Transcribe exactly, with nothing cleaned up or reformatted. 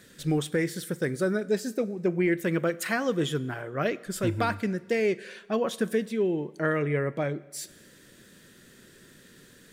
There's more spaces for things. And this is the, the weird thing about television now, right? Because like mm-hmm. back in the day, I watched a video earlier about